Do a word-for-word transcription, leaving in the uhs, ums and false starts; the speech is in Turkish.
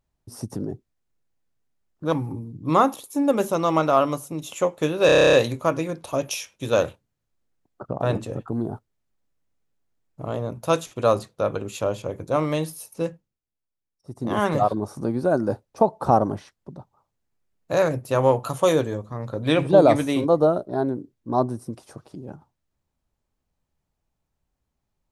City mi? Ya Madrid'in de mesela normalde armasının içi çok kötü de yukarıdaki bir touch güzel Kraliyet bence. takımı ya. Aynen. Touch birazcık daha böyle bir şarj hareket. Ama Manchester City City'nin eski yani arması da güzel de. Çok karmaşık bu da. evet ya bu kafa yoruyor kanka. Liverpool Güzel gibi değil. aslında da yani Madrid'inki çok iyi ya.